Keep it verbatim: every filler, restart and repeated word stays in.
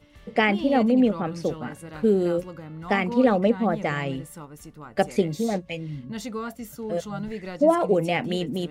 การที่เราไม่มีความสุขอ่ะคือการที่เราไม่พอใจกับสิ่งที่มันเป็นเพราะว่าอุ่นเนี่ยมีมี